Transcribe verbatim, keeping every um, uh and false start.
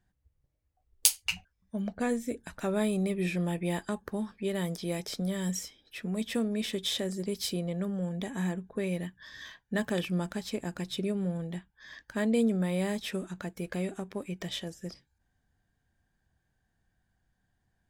Omukazi akaba aine ebijuma bya apo by'erangi ya kinyaatsi. Kimwe ky'omu maisho kishazire kiine n'omunda aharikwera n'akajuma kakye akakiri omunda kandi enyima yaakyo akateekayo apo etashazire.